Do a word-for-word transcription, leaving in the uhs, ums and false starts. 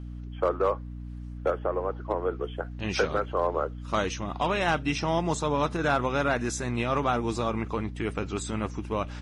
انشالله در سلامت کامل باشن. خدمت شما. خواهش می‌کنم. آقای عبدی، شما مسابقات در واقع رده سنی ها رو برگزار می‌کنید توی فدراسیون فوتبال.